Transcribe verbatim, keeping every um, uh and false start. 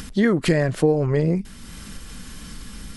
You can't fool me.